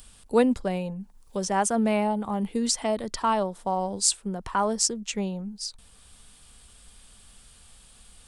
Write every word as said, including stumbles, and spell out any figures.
Gwynplaine was as a man on whose head a tile falls from the palace of dreams.